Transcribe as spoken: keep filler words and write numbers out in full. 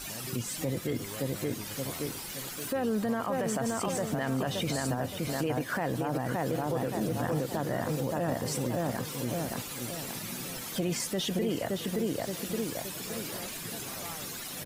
Följderna av dessa sistnämnda kyssar blev i själva verket både oväntade och ödesdigra. Christers brev.